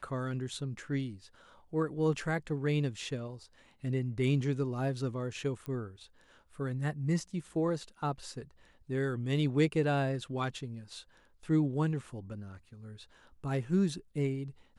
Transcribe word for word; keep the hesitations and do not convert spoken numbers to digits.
car under some trees, or it will attract a rain of shells and endanger the lives of our chauffeurs. For in that misty forest opposite, there are many wicked eyes watching us through wonderful binoculars, by whose aid